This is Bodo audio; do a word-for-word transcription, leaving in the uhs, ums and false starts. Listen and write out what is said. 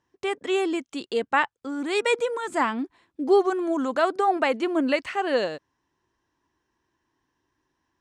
डेट रियेलिटि एपआ ओरैबायदि मोजां, गुबुन मुलुगाव दं बायदि मोनलायथारो!